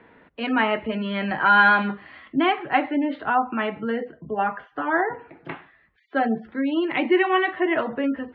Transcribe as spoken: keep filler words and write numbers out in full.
in my opinion. Um, next, I finished off my Bliss Block Star sunscreen. I didn't want to cut it open because